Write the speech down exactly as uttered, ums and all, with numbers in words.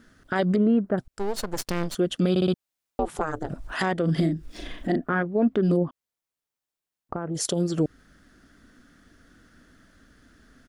I believe that those are the stamps which my father had on him, and I want to know how Carly Stone's room.